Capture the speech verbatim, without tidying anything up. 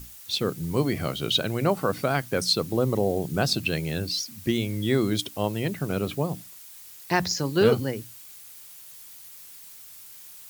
certain movie houses. And we know for a fact that subliminal messaging is being used on the internet as well. Absolutely. Yeah.